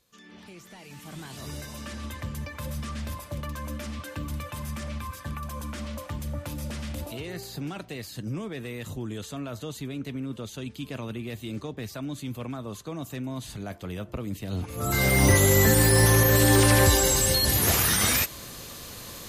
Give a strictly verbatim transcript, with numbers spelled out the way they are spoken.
Estar informado. Es martes nueve de julio, son las dos y veinte minutos. Soy Quique Rodríguez y en COPE estamos informados. Conocemos la actualidad provincial.